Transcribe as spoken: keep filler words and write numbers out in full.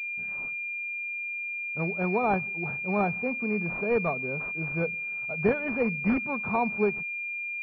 And, and, what I, and what I think we need to say about this is that uh, there is a deeper conflict